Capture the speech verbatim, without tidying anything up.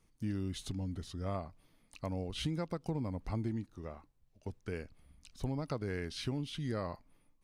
いう質問ですが、あの新型コロナのパンデミックが起こって、その中で資本主義が